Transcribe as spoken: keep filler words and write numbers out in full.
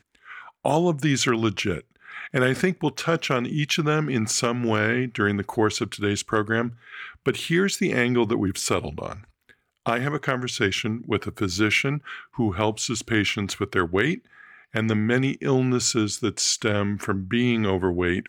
All of these are legit, and I think we'll touch on each of them in some way during the course of today's program, but here's the angle that we've settled on. I have a conversation with a physician who helps his patients with their weight and the many illnesses that stem from being overweight